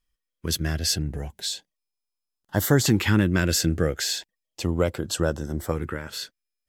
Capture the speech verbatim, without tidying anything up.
was Madison Brooks. I first encountered Madison Brooks through records rather than photographs.